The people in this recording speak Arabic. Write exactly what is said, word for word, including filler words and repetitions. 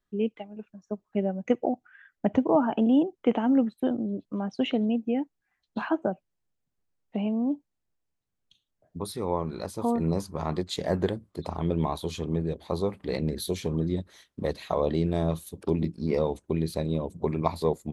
ليه بتعملوا في نفسكم كده؟ ما تبقوا ما تبقوا عاقلين، تتعاملوا بالسو... مع السوشيال ميديا بحذر. فاهمني؟ بصي، هو للأسف هو الناس ما عادتش قادرة تتعامل مع السوشيال ميديا بحذر، لأن السوشيال ميديا بقت حوالينا في كل دقيقة وفي كل ثانية وفي كل لحظة وفي